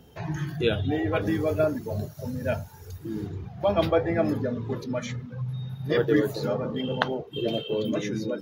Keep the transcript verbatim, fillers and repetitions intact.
nebadde bagambye bamukomera kubanga mbadde nga mujja mu kooti masho naye abadde nga baba okukooti masho